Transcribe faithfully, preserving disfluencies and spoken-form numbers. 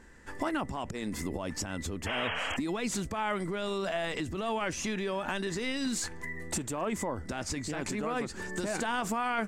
Why not pop into the White Sands Hotel? The Oasis Bar and Grill uh, is below our studio, and it is to die for. That's exactly yeah, right. For. The yeah. staff are